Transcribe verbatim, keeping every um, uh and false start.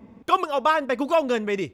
ก็มึงเอาบ้านไปกูก็เอาเงินไปดิ